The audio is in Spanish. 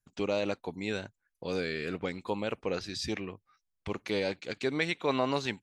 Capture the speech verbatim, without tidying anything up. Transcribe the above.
cultura de la comida o del buen comer, por así decirlo. Porque aquí, aquí en México no nos